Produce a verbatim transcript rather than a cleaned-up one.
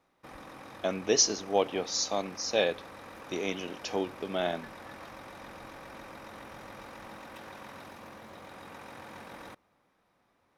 "And this is what your son said," the angel told the man.